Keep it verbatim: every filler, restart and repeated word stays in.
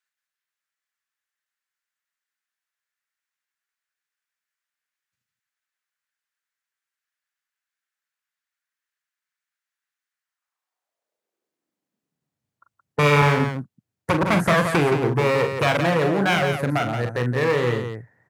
Eh, tengo pensado, sí, de quedarme de una a dos semanas, depende de